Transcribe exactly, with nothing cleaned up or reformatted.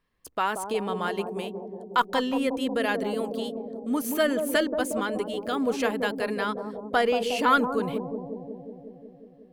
پاس کے ممالک میں اقلیتی برادریوں کی مسلسل پسماندگی کا مشاہدہ کرنا پریشان کن ہے۔